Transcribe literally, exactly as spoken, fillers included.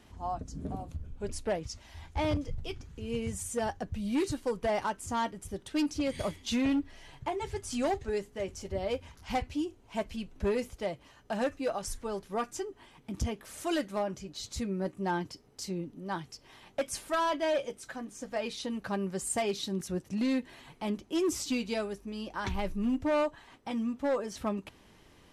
heart of Hoedspruit. And it is uh, a beautiful day outside. It's the twentieth of June. And if it's your birthday today, happy, happy birthday. I hope you are spoiled rotten and take full advantage to midnight tonight. It's Friday. It's Conservation Conversations with Lou. And in studio with me, I have Mpho. And Mpho is from